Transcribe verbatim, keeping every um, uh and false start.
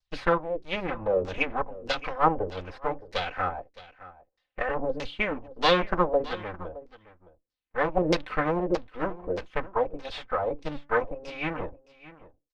The Soviet Union knew that he wouldn't knuckle under when the stakes got high, and it was a huge blow to the labor movement. Reagan had created a blueprint for breaking a strike and breaking the union.